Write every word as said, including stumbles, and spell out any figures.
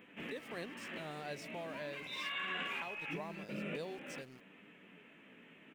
different uh, as far as how the drama is built and